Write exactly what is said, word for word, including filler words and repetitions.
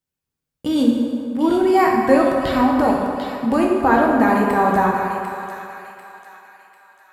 ᱤᱧ ᱵᱩᱨᱩ ᱨᱮᱭᱟᱜ ᱫᱟᱹᱵᱽ ᱴᱷᱟᱶ ᱫᱚ ᱵᱟᱹᱧ ᱯᱟᱨᱚᱢ ᱫᱟᱲᱮ ᱠᱟᱣᱫᱟ ᱾